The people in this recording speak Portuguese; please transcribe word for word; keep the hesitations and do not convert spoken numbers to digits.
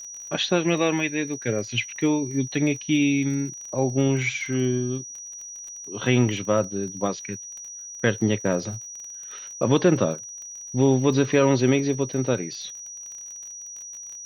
Acho que estás-me a dar uma ideia do caraças, porque eu, eu tenho aqui hum, alguns eh, rings, vá, de, de basquete perto da minha casa. Pá, vou tentar. Vou, vou desafiar uns amigos e vou tentar isso.